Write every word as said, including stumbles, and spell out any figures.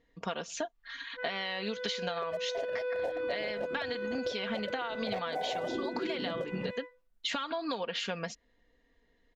parası. E, yurt dışından almıştık. E, ben de dedim ki hani daha minimal bir şey olsun. Ukulele alayım dedim. Şu an onunla uğraşıyorum mesela.